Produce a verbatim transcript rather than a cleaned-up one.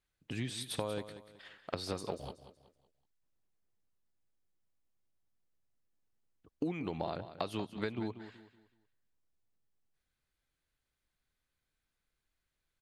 süßes Zeug. Also das ist auch unnormal. Also wenn du